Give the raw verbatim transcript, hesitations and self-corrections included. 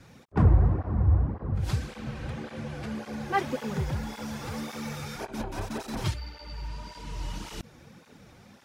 Mari kita mulai.